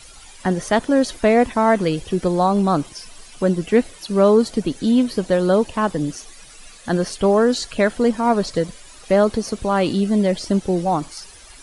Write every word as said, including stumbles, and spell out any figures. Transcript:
and the settlers fared hardly through the long months when the drifts rose to the eaves of their low cabins, and the stores, carefully harvested, failed to supply even their simple wants.